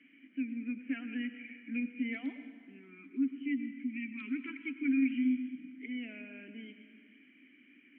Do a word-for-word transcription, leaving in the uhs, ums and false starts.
Vous observez l'océan. Euh, au sud, vous pouvez voir le parc écologie et euh, les